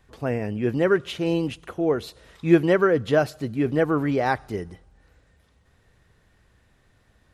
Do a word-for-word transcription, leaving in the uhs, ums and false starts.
plan. You have never changed course. You have never adjusted. You have never reacted.